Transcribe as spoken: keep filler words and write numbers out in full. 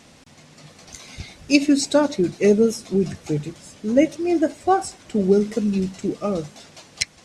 If you start your ebbs with critics, let me be the first to welcome you to earth.